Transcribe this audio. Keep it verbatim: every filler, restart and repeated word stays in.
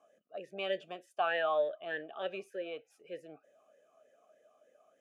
his management style, and obviously it's his